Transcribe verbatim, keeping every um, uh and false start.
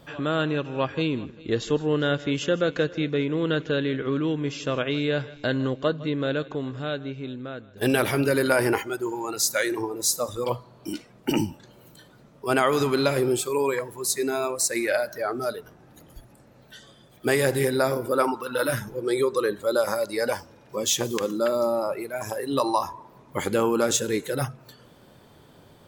الرحمن الرحيم. يسرنا في شبكة بينونة للعلوم الشرعية أن نقدم لكم هذه المادة. إن الحمد لله نحمده ونستعينه ونستغفره ونعوذ بالله من شرور أنفسنا وسيئات أعمالنا. من يهده الله فلا مضل له ومن يضلل فلا هادي له، وأشهد أن لا إله إلا الله وحده لا شريك له،